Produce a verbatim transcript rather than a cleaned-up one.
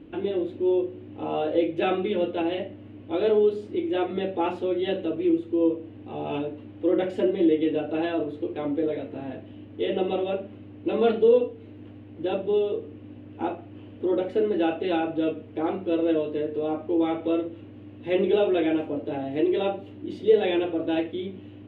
में उसको एग्ज़ाम भी होता है। अगर वो उस एग्ज़ाम में पास हो गया तभी उसको प्रोडक्शन में लेके जाता है और उसको काम पे लगाता है। ये नंबर वन। नंबर दो, जब आप प्रोडक्शन में जाते हैं, आप जब काम कर रहे होते हैं तो आपको वहाँ पर हैंड ग्लव लगाना पड़ता है। हैंड ग्लव इसलिए लगाना पड़ता है कि